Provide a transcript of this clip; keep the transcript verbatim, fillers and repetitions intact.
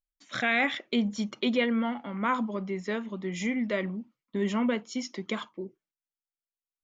Frère édite également en marbre des œuvres de Jules Dalou, de Jean-Baptiste Carpeaux.